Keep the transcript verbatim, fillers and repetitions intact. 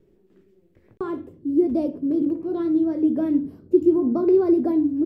बात ये देख मेरी वो पुरानी वाली गन, क्योंकि वो बड़ी वाली गन